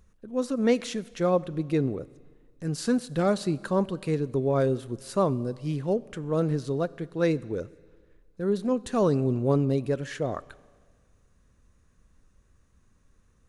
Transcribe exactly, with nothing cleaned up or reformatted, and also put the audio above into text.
It was a makeshift job to begin with, and since Darcy complicated the wires with some that he hoped to run his electric lathe with, there is no telling when one may get a shock.